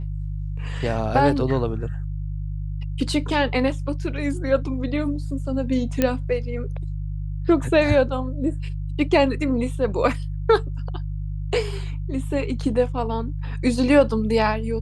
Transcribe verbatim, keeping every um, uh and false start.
Ya evet, Ben o da olabilir. küçükken Enes Batur'u izliyordum, biliyor musun? Sana bir itiraf vereyim. Çok seviyordum. Lis- Küçükken dediğim lise bu. Lise ikide falan. Üzülüyordum diğer